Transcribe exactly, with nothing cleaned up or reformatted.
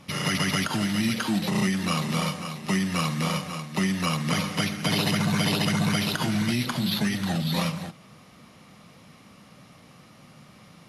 Vai comigo, vai mamá, vai mamá, vai mamá, vai, vai, vai, vai, vai, vai comigo, vai mamá.